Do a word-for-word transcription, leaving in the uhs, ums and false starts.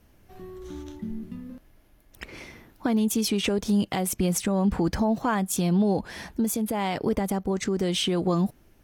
欢迎您继续收听 S B S 中文普通话节目。那么现在为大家播出的是文